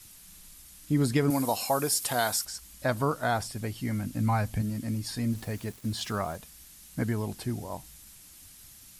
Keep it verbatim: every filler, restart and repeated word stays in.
He was given one of the hardest tasks ever asked of a human, in my opinion, and he seemed to take it in stride. Maybe a little too well.